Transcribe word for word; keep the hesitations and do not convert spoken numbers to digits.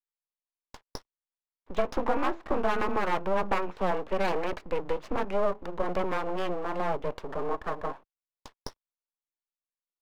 Jotugo ma skundano moro adua bang' Soil Pyramid bebet magiwuok gi gonde mang'eny maloyo jotugo mokago.